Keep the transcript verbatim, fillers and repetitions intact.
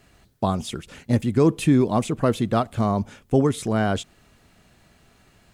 sponsors. And if you go to officer privacy dot com forward slash